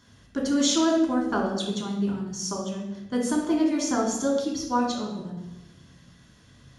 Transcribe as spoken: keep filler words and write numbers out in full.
But to assure the poor fellows, rejoined the honest soldier, that something of yourselves still keeps watch over them.